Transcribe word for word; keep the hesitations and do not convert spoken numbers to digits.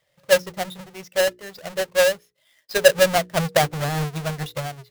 close attention to these characters and their growth, so that when that comes back around, you understand